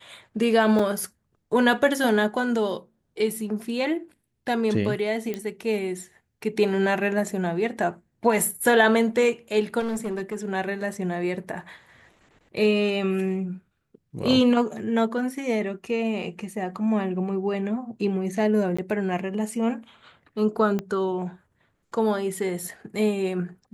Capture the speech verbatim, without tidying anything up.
Digamos, una persona cuando es infiel, también Sí. podría decirse que es que tiene una relación abierta, pues solamente él conociendo que es una relación abierta. Em, y Wow. no, no considero que, que sea como algo muy bueno y muy saludable para una relación en cuanto, como dices, em,